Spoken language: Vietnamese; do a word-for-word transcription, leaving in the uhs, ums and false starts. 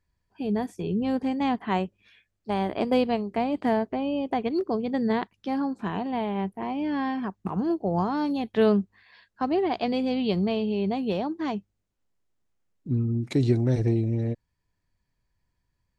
Thì nó sẽ như thế nào thầy? Là em đi bằng cái thờ, cái tài chính của gia đình á, chứ không phải là cái ờ, học bổng của nhà trường. Không biết là em đi theo diện này thì nó dễ không thầy? Ừ, cái diện này thì